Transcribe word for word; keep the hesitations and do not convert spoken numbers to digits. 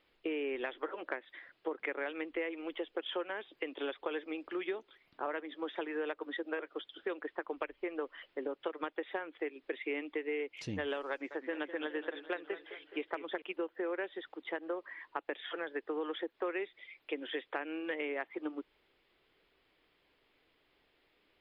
eh, las broncas, porque realmente hay muchas personas, entre las cuales me incluyo. Ahora mismo he salido de la Comisión de Reconstrucción, que está compareciendo el doctor Mate Sanz, el presidente de sí. la Organización Nacional de Trasplantes, y estamos aquí doce horas escuchando a personas de todos los sectores que nos están eh, haciendo mucho.